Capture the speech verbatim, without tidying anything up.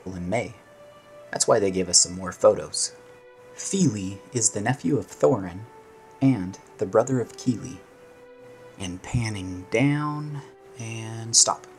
in May. That's why they gave us some more photos. Fili is the nephew of Thorin and the brother of Kili. And panning down and stop.